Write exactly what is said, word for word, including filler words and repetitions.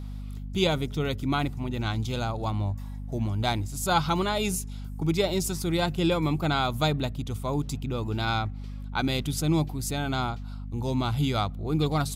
Pia Victoria Kimani pamoja na Angela wamo humo ndani. Sasa Harmonize kupitia Insta story yake leo ameamka na vibe la kitofauti kidogo na ametusanua kuhusiana na ngoma hiyo hapo. Wengi walikuwa